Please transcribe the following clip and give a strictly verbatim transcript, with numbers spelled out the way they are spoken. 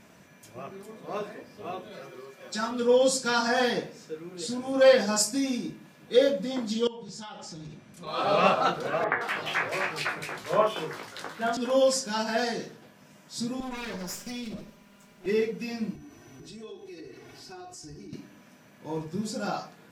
चंद रोज का है सुरूरे हस्ती, एक दिन जियो के साथ सही। चंद रोज का है सुरूरे हस्ती, एक दिन जियो के साथ सही। और दूसरा